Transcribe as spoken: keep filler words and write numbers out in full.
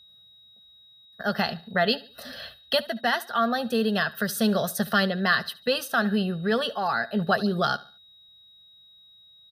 Okay, ready? Get the best online dating app for singles to find a match based on who you really are and what you love.